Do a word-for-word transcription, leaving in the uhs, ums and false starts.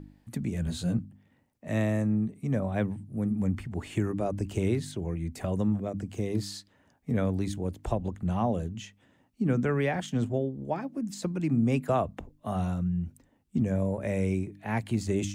to be innocent. And, you know, I when when people hear about the case or you tell them about the case, you know, at least what's public knowledge, you know, their reaction is, well, why would somebody make up, um, you know, a accusation